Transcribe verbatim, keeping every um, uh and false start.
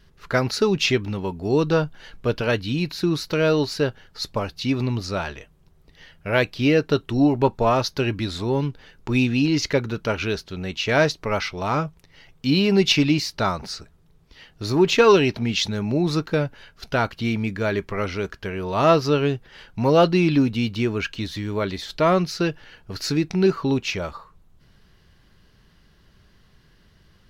В конце учебного года по традиции устраивался в спортивном зале. Ракета, Турбо, Пастор и Бизон появились, когда торжественная часть прошла, и начались танцы. Звучала ритмичная музыка, в такт ей мигали прожекторы-лазеры, молодые люди и девушки извивались в танце в цветных лучах.